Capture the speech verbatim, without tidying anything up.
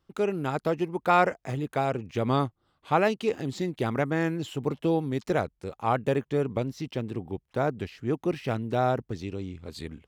کٔر ناتجربہٕ کار اہلکار جمع، حالانٛکہِ أمۍ سٕنٛدۍ کیمرامین سبرتا مترا تہٕ آرٹ ڈایریکٹر بنسی چندر گپتا دۄشوٕیو کٔر شاندار پذیرٲیی حٲصِل۔